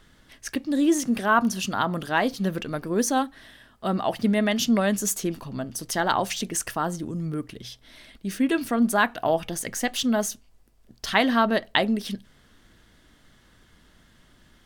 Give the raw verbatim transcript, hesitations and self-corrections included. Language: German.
Es gibt einen riesigen Graben zwischen Arm und Reich und der wird immer größer. Ähm, auch je mehr Menschen neu ins System kommen. Sozialer Aufstieg ist quasi unmöglich. Die Freedom Front sagt auch, dass Exceptioners Teilhabe eigentlich in